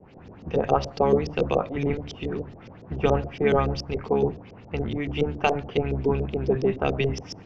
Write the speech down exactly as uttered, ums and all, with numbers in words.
There are stories about Elim Chew, John Fearam's Nicoll, and Eugene Tan Kheng Boon in the database.